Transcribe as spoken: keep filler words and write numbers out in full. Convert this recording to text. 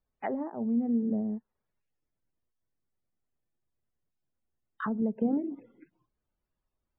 قالها او من الحبل كامل.